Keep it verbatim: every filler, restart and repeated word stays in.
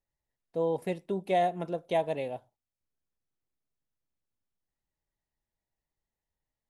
तो फिर तू क्या मतलब क्या करेगा?